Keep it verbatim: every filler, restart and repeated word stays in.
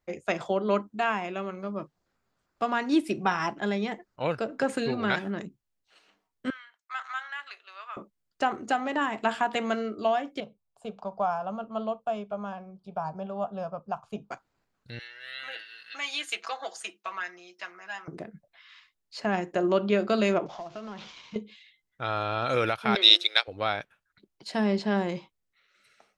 ใส่โค้ดลดได้แล้วมันก็แบบประมาณยี่สิบบาทอะไรเงี้ยก็ก็ซื้อมาหน่อยอืมมั่งน่าหรือหรือว่าแบบจำจำไม่ได้ราคาเต็มมันร้อยเจ็ดสิบกว่าๆแล้วมันมันลดไปประมาณกี่บาทไม่รู้อะเหลือแบบหลักสิบอะไม่ไม่ยี่สิบก็หกสิบประมาณนี้จำไม่ได้เหมือนกันใช่แต่ลดเยอะก็เลยแบบขอสักหน่อยอ่าเออราคาดีจริงนะผมว่าใช่ใช่